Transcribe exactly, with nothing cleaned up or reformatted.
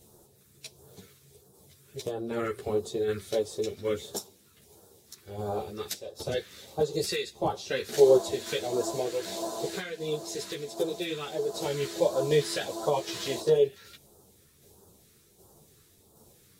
Again, narrow pointing and facing upwards. Uh, and that's it. So as you can see, it's quite straightforward to fit on this model. The carrying system, it's going to do that every time you put a new set of cartridges in.